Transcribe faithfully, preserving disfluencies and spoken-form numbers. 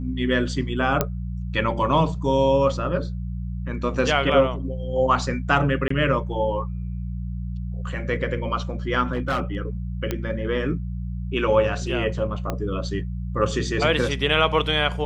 nivel similar que no conozco, ¿sabes? Entonces ya, quiero claro. como asentarme primero con, con gente que tengo más confianza y tal, pillar un pelín de nivel y luego ya sí echar más partido así. Pero sí, sí. A ver, si tiene la oportunidad de jugar